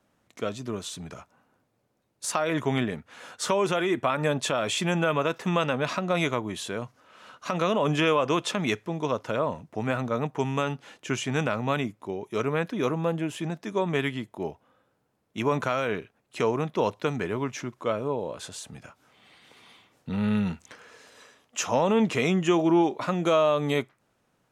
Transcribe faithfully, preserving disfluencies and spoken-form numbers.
까지 들었습니다. 사일공일 님, 서울살이 반년차 쉬는 날마다 틈만 나면 한강에 가고 있어요. 한강은 언제 와도 참 예쁜 것 같아요. 봄의 한강은 봄만 줄 수 있는 낭만이 있고 여름에는 또 여름만 줄 수 있는 뜨거운 매력이 있고 이번 가을, 겨울은 또 어떤 매력을 줄까요? 하셨습니다. 음, 저는 개인적으로 한강에